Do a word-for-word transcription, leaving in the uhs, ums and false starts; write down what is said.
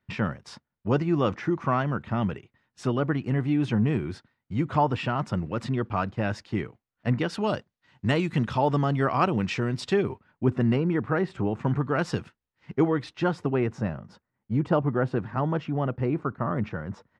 Insurance. Whether you love true crime or comedy, celebrity interviews or news, you call the shots on what's in your podcast queue. And guess what? Now you can call them on your auto insurance too with the Name Your Price tool from Progressive. It works just the way it sounds. You tell Progressive how much you want to pay for car insurance,